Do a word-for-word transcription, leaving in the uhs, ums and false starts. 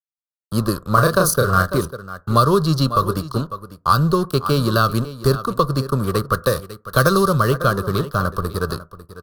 இது மடகாஸ்கர் நாட்டில் மரோஜிஜி பகுதிக்கும் அந்தோ கெகே இலாவின் தெற்கு பகுதிக்கும் இடைப்பட்ட கடலோர மழைக்காடுகளில் காணப்படுகிறது.